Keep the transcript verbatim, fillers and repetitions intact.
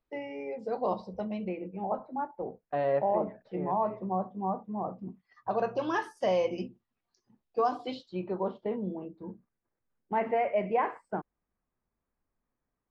Deus, eu gosto também dele, ele é um ótimo ator. É, sim, sim, Ótimo, sim. ótimo, ótimo, ótimo, ótimo. Agora tem uma série que eu assisti, que eu gostei muito, mas é, é de ação.